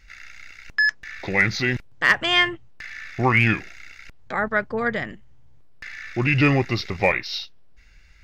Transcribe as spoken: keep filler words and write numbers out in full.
Clancy? Batman? Who are you? Barbara Gordon. What are you doing with this device?